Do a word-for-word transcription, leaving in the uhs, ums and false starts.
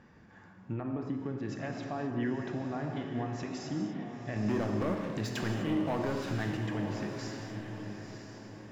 Number sequence is S five zero two nine eight one six C and date of birth is twenty-eighth August nineteen twenty-six.